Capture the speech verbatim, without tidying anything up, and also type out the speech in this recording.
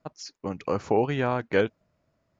und Euphoria gelten